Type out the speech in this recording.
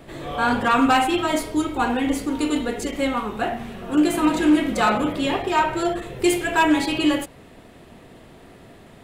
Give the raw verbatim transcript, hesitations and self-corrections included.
ग्रामवासी व school convent school के कुछ बच्चे थे वहाँ पर, उनके समक्ष उन्हें जागरूक किया कि आप किस प्रकार नशे की लत